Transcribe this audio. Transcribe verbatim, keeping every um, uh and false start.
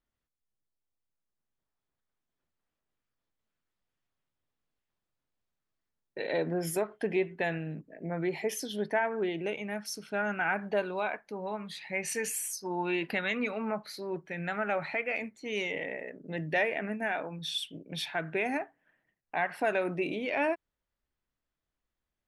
آه، بالظبط جدا. ما بيحسش بتعب ويلاقي نفسه فعلا عدى الوقت وهو مش حاسس، وكمان يقوم مبسوط. انما لو حاجة انتي آه، متضايقة منها او مش مش حباها، عارفة، لو دقيقة